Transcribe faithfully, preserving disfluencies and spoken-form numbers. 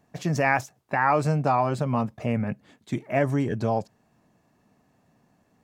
Questions asked, one thousand dollars a month payment to every adult.